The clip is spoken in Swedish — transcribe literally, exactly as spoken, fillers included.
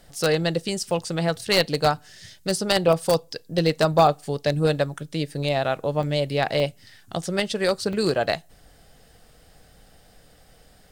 Så, men det finns folk som är helt fredliga men som ändå har fått det lite om bakfoten hur en demokrati fungerar och vad media är. Alltså människor är också lurade.